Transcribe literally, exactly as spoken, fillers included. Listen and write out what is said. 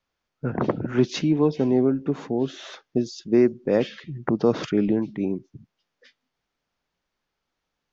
Ritchie was unable to force his way back into the Australian team.